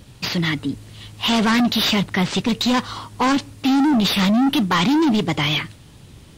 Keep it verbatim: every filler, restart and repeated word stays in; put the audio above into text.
सुना दी, हैवान की शर्त का जिक्र किया और तीनों निशानियों के बारे में भी बताया।